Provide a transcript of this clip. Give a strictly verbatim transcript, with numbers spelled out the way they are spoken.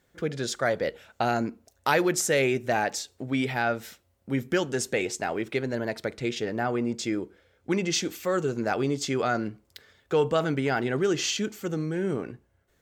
way to describe it. Um, I would say that we have we've built this base now. We've given them an expectation, and now we need to we need to shoot further than that. We need to um, go above and beyond. You know, really shoot for the moon.